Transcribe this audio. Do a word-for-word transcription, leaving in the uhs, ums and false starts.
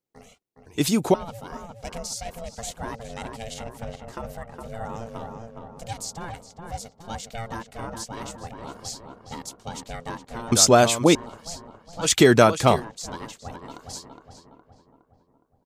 If you qualify, they can safely prescribe you medication from the comfort of your own home. To get started, visit plushcare.com slash weight loss. That's plushcare.com slash weight loss. plushcare dot com slash weight loss.